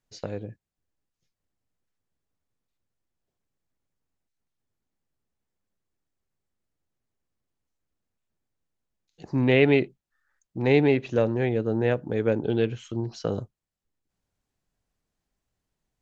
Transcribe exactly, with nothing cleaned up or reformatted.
vesaire. Ne mi ne yemeyi planlıyorsun ya da ne yapmayı ben öneri sunayım sana.